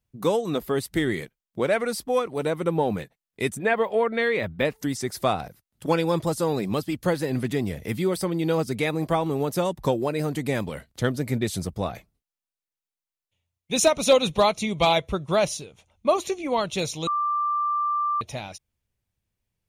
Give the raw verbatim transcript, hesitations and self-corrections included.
Goal in the first period. Whatever the sport, whatever the moment. It's never ordinary at Bet three sixty-five. twenty-one plus only. Must be present in Virginia. If you or someone you know has a gambling problem and wants help, call one eight hundred gambler. Terms and conditions apply. This episode is brought to you by Progressive. Most of you aren't just listening to tasks.